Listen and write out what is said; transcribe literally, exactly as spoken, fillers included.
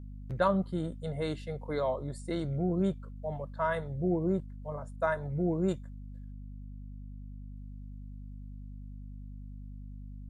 donkey in Haitian Creole. You say bourrique one more time, bourrique one last time, bourrique.